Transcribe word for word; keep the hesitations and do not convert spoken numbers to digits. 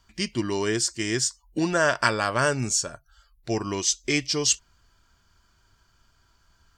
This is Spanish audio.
título es que es una alabanza por los hechos